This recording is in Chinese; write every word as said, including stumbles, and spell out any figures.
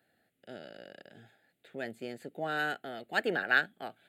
呃，突然之间是瓜呃瓜地马拉哦，